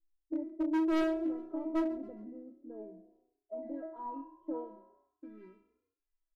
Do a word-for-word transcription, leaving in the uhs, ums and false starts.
Their fingers were covered with a blue cloth, and their eyes showed tears.